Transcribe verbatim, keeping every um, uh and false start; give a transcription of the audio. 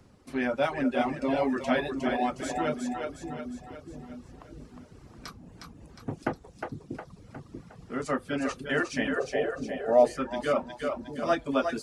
If we have that one down, don't over tighten it, we don't want the strips. There's our finished air chamber. We're all set to go. I like to let this